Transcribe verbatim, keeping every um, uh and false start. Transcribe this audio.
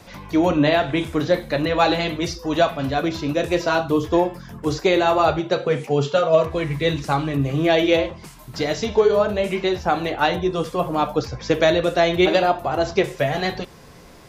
कि वो नया बिग प्रोजेक्ट करने वाले हैं मिस पूजा पंजाबी सिंगर के साथ दोस्तों। उसके अलावा अभी तक कोई पोस्टर और कोई डिटेल सामने नहीं आई है। जैसी कोई और नई डिटेल सामने आएगी दोस्तों हम आपको सबसे पहले बताएंगे। अगर आप पारस के फैन हैं तो